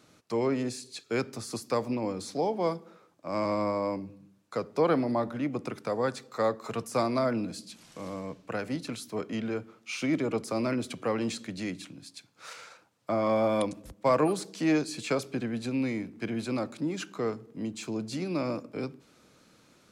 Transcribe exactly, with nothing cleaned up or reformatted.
То есть это составное слово, которое мы могли бы трактовать как рациональность правительства или шире рациональность управленческой деятельности. По-русски сейчас переведены, переведена книжка Митчелла Дина